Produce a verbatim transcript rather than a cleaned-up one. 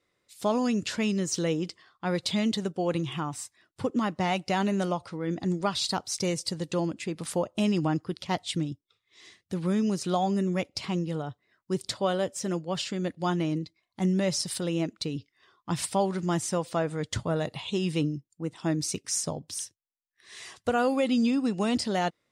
Following Trina's lead, I returned to the boarding house, put my bag down in the locker room and rushed upstairs to the dormitory before anyone could catch me. The room was long and rectangular, with toilets and a washroom at one end, and mercifully empty. I folded myself over a toilet, heaving with homesick sobs. But I already knew we weren't allowed